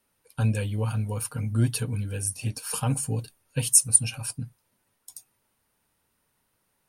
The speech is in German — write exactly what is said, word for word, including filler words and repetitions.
an der Johann Wolfgang Goethe-Universität Frankfurt Rechtswissenschaften.